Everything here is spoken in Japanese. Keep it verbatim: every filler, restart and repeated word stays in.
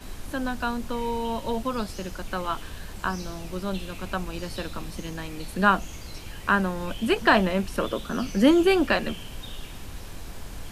そのアカウントをフォローしてる方はあのご存知の方もいらっしゃるかもしれないんですが、あの前回のエピソードかな前々回の